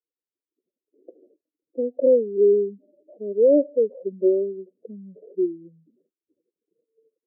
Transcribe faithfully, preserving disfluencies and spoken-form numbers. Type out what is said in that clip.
Покажи хороший художественный фильм.